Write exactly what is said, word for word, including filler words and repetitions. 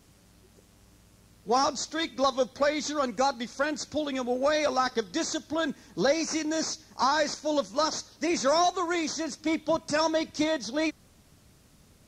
Wild streak, love of pleasure, ungodly friends pulling him away, a lack of discipline, laziness, eyes full of lust. These are all the reasons people tell me kids leave.